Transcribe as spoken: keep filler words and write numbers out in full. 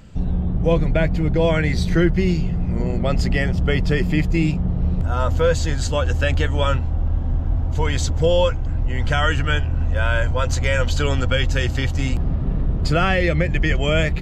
Welcome back to a guy and his troopy. Well, once again, it's B T fifty. Uh, firstly, I'd just like to thank everyone for your support, your encouragement. Uh, once again, I'm still on the B T fifty. Today, I'm meant to be at work.